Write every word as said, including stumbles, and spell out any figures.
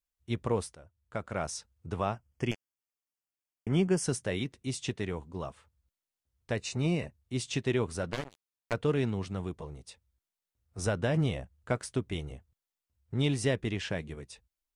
И просто, как раз, два, три. Книга состоит из четырех глав. Точнее, из четырех заданий, которые нужно выполнить. Задания, как ступени. Нельзя перешагивать.